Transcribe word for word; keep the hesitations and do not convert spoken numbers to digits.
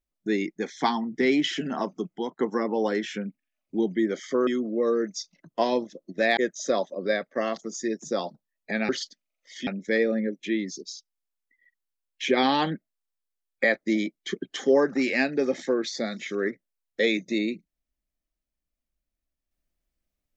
the, the foundation of the book of Revelation will be the first few words of that itself, of that prophecy itself, and first unveiling of Jesus. John, at the t- toward the end of the first century A D,